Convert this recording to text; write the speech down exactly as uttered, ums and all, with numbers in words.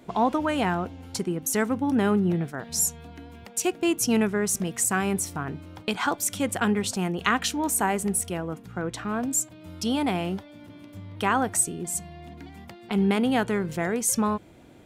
all the way out to the observable known universe. TickBait's universe makes science fun. It helps kids understand the actual size and scale of protons, D N A, galaxies, and many other very small